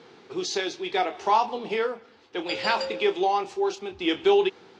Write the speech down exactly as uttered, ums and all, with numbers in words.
who says we've got a problem here, then we have to give law enforcement the ability